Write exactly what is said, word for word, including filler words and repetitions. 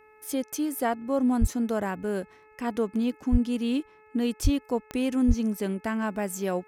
सेथि जाटवर्मन सुन्दरआबो कादबनि खुंगिरि नैथि क'प्पेरुनजिंजों दाङाबाजियाव